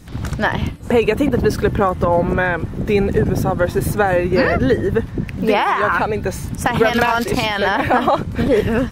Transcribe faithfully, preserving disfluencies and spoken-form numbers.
Nej. Peg, jag tänkte att vi skulle prata om eh, din U S A versus Sverige-liv. Mm. Yeah. Jag kan inte... Så Hannah Montana. Ja.